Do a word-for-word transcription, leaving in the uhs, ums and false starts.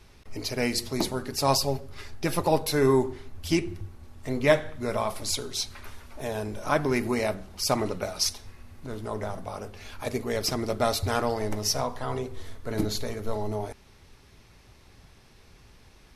In today's police work, it's also difficult to keep and get good officers. And I believe we have some of the best. There's no doubt about it. I think we have some of the best not only in LaSalle County, but in the state of Illinois.